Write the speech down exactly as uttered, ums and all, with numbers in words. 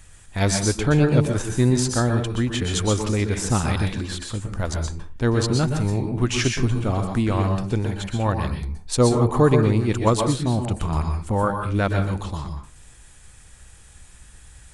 As the turning of the thin scarlet breeches was laid aside, at least for the present, there was nothing which should put it off beyond the next morning. So accordingly it was resolved upon for eleven o'clock.